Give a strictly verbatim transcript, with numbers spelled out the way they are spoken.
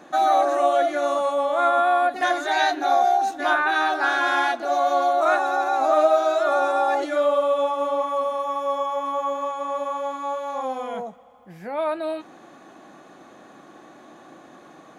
Жену